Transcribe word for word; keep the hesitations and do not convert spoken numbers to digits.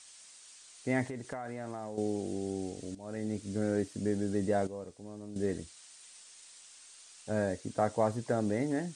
Quem é aquele carinha lá, o, o Moreninho que ganhou esse B B B de agora? Como é o nome dele? É, que tá quase também, né?